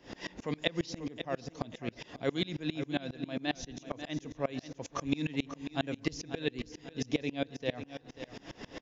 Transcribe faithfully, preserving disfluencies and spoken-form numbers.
from every single part of the country. I really believe now that my message of enterprise, of community and of disability is getting out there.